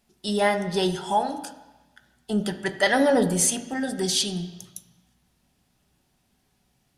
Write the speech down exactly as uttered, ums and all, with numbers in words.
Ian Jae-hong interpretaron a los discípulos de Shin.